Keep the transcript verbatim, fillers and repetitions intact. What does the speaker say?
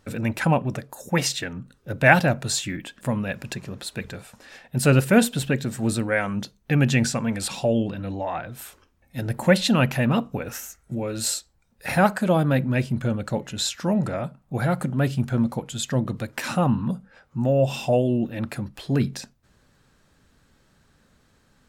and then come up with a question about our pursuit from that particular perspective. And so the first perspective was around imaging something as whole and alive. And the question I came up with was, how could I make making permaculture stronger, or how could making permaculture stronger become more whole and complete?